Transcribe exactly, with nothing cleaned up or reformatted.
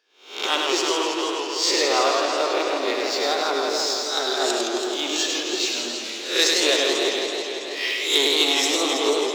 Antes no se le daba tanta preponderancia a las al, al, al estudiante. En este momento